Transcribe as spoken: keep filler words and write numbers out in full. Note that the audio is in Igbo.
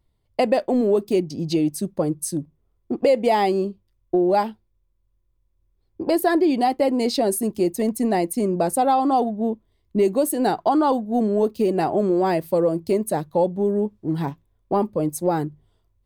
ebe ụmụ nwoke dị ijeri two point two. Mkpebi anyị ụgha. Mkpesa ndị United Nations nke twenty nineteen gbasara ọnụọgụgụ na-egosi na ọnụọgụgụ ụmụ nwoke na ụmụ nwanyị fọrọ nke nta ka ọ bụrụ nha one point one.